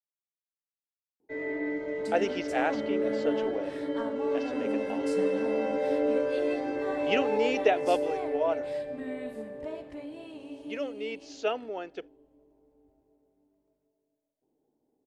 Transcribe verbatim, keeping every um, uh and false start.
I think he's asking in such a way as to make it awesome. You don't need that bubbling water. You don't need someone to